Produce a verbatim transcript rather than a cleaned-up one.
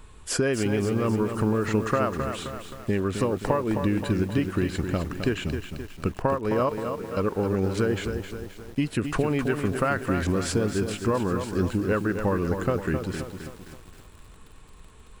saving in the number of commercial travelers, a result partly due to the decrease in competition, but partly up at our organization. Each of twenty different factories must send its drummers into every part of the country to